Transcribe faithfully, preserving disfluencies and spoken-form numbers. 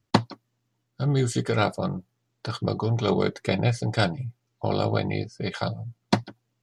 Ym Miwsig yr Afon dychmygwn glywed Geneth yn canu o lawenydd ei chalon.